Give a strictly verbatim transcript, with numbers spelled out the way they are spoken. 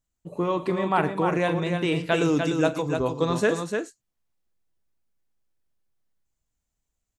Un juego que me marcó realmente es Call of Duty Black Ops dos. ¿Conoces?